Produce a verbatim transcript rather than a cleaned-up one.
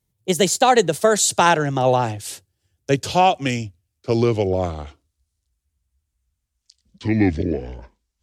is they started the first spider in my life. They taught me to live a lie. To live a lie.